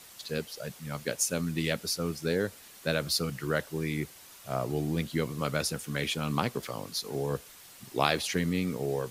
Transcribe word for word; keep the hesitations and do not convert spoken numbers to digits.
tips. I, you know, I've got seventy episodes there. That episode directly uh, will link you up with my best information on microphones or live streaming or